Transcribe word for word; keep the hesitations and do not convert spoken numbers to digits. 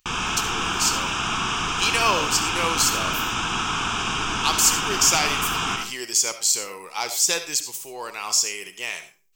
So he knows, he knows stuff. I'm super excited for you to hear this episode. I've said this before and I'll say it again.